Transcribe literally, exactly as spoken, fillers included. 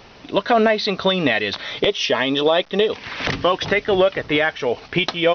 Look how nice and clean that is. It shines like new. Folks, take a look at the actual P T O